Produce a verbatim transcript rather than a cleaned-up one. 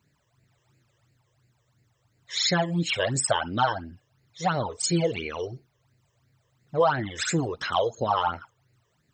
山泉散漫绕街流，万树桃花